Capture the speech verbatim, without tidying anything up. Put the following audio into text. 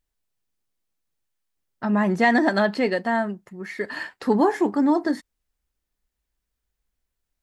啊妈，你竟然能想到这个，但不是土拨鼠，更多的是